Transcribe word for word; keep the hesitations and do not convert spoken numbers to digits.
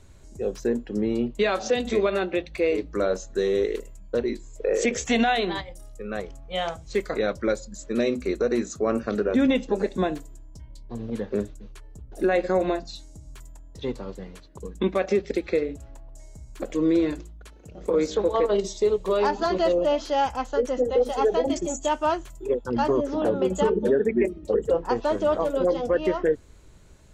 You have sent to me. Yeah, I've sent you one hundred K. Plus the, that is... Uh, sixty-nine. sixty-nine. Yeah. Chika. Yeah, plus sixty-nine K. That is one hundred. Do you need pocket money? I need a fifty. Like how much? three thousand is good. Mpati three K. Atumia. For his so pocket. Is still going Asante Stasha, Asante Stasha, Asante Team Chappers. Kazi nzuri mmechapa. Asante wote mliochangia.